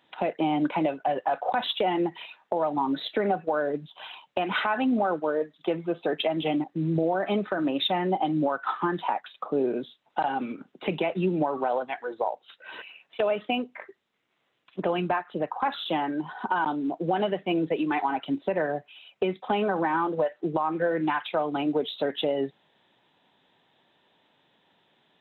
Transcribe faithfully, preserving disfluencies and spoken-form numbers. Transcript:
put in kind of a, a question or a long string of words. And having more words gives the search engine more information and more context clues um, to get you more relevant results. So I think going back to the question, um, one of the things that you might want to consider is playing around with longer natural language searches